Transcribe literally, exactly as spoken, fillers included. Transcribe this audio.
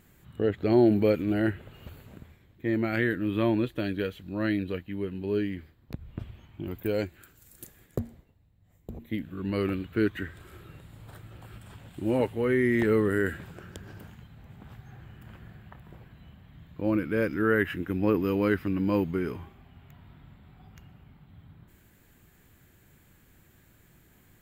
Press the on button there. Came out here and it was on. This thing's got some range like you wouldn't believe. Okay. Keep the remote in the picture. Walk way over here. Point it that direction, completely away from the mobile.